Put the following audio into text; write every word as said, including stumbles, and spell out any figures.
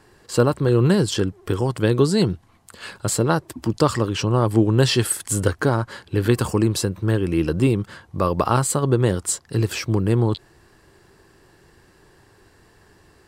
סלט מיונז של פירות ואגוזים. הסלט פותח לראשונה עבור נשף צדקה לבית החולים סנט מרי לילדים ב-ארבעה עשר במרץ אלף שמונה מאות